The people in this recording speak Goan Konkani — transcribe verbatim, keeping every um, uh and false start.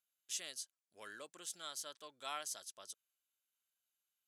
तशेंच व्हडलो प्रस्न आसा तो गाळ सांचपाचो.